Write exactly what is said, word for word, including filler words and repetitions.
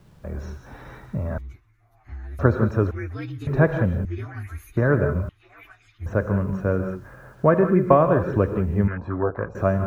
And the first one says, protection, scare them. The second one says, why did we bother selecting humans who work at science?